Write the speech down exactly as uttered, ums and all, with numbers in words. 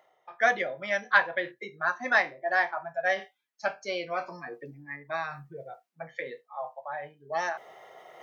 ก็เดี๋ยวไม่งั้นอาจจะไปติดมาร์คให้ใหม่เลยก็ได้ครับมันจะได้ชัดเจนว่าตรงไหนเป็นยังไงบ้างเผื่อแบบมันเฟดออกไปหรือว่า